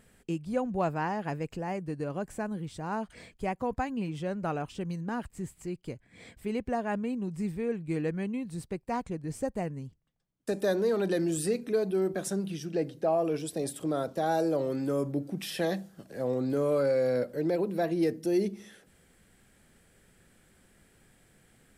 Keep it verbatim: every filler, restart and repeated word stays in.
et Guillaume Boisvert avec l'aide de Roxane Richard qui accompagne les jeunes dans leur cheminement artistique. Philippe Laramé nous divulgue le menu du spectacle de cette année. Cette année, on a de la musique, là, deux personnes qui jouent de la guitare, là, juste instrumentale. On a beaucoup de chants. On a euh, un numéro de variété.